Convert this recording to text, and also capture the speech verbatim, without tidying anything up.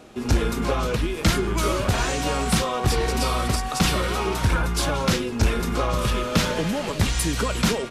있는 거리 그걸 알면서도 넌 결국 갇혀있는 거리 온몸은 비틀거리고